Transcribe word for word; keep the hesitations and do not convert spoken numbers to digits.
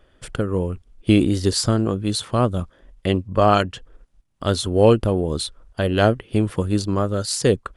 After all, he is the son of his father, and bad as Walter was, I loved him for his mother's sake.